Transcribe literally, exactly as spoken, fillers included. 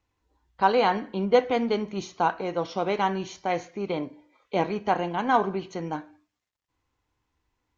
Kalean independentista edo soberanista ez diren herritarrengana hurbiltzen da.